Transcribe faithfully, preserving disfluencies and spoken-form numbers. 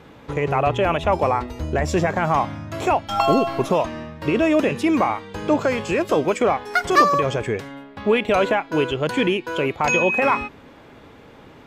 可以达到这样的效果啦。来试下看哈，跳，哦，不错，离得有点近吧，都可以直接走过去了，这都不掉下去。微调一下位置和距离，这一趴就 OK 啦。